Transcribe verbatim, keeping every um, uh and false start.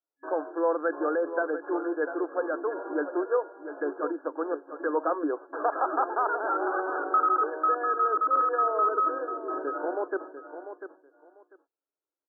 Con flor de violeta, de churri, de trufa y de atún. ¿Y el tuyo? De chorizo, coño, te lo cambio. ¿De cómo te... ¿De cómo te...